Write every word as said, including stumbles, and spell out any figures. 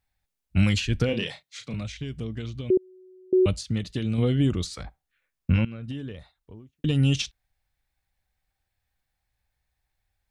Мы считали, что нашли долгожданный от смертельного вируса, но на деле получили нечто